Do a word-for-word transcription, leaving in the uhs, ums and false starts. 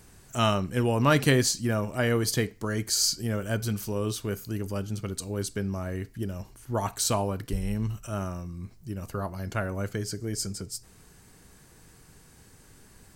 Um, and well, in my case, you know, I always take breaks, you know, it ebbs and flows with League of Legends, but it's always been my, you know, rock solid game, um, you know, throughout my entire life, basically, since it's